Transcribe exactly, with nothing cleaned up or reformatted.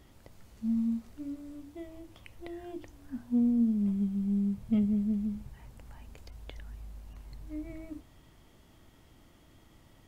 I'd like to join you.